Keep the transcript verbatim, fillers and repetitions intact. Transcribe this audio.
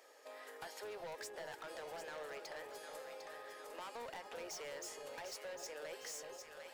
are three walks that are under one hour return. Marble at glaciers, icebergs in lakes,